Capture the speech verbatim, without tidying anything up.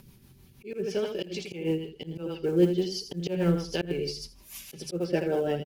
He was self-educated in both religious and general studies and spoke several